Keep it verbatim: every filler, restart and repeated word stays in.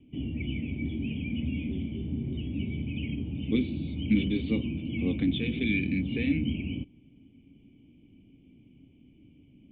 بص، مش بالظبط، هو كان شايف الإنسان